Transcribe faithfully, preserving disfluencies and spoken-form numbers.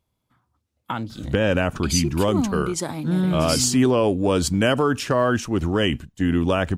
bed after he drugged her. Uh, Silo was never charged with rape due to lack of